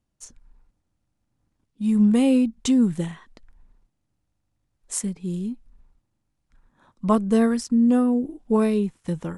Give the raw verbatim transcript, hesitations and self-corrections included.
"You may do that," said he, "but there is no way thither.